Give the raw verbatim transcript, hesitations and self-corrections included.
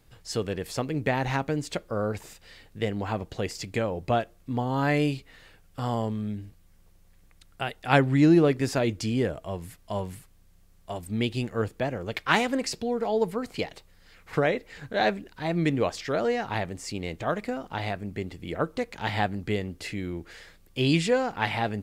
so that if something bad happens to Earth, then we'll have a place to go. But my, um, I, I really like this idea of, of, of making Earth better. Like, I haven't explored all of Earth yet, right? I've, I haven't been to Australia. I haven't seen Antarctica. I haven't been to the Arctic. I haven't been to Asia. I haven't